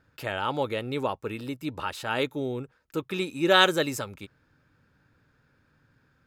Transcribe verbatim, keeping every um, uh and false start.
खेळा मोग्यांनी वापरिल्ली ती भाशा आयकून तकली इरार जाली सामकी.